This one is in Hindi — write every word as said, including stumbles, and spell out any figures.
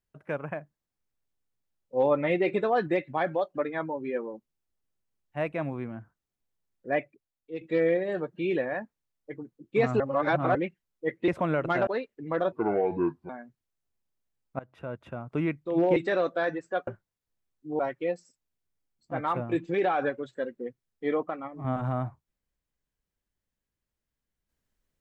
बात कर रहा है। ओ नहीं देखी तो भाई देख भाई, बहुत बढ़िया मूवी है वो। है क्या मूवी में? लाइक एक वकील है, एक केस हाँ लड़ रहा है हाँ। पता नहीं, एक केस कौन लड़ता मर्डर है? कोई मर्डर करवा देता है। अच्छा अच्छा, तो ये तो वो के, टीचर होता है जिसका वो है केस, उसका नाम अच्छा। पृथ्वीराज है कुछ करके, हीरो का नाम। हाँ हाँ।